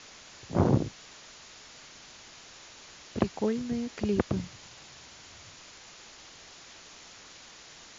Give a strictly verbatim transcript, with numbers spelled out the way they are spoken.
прикольные клипы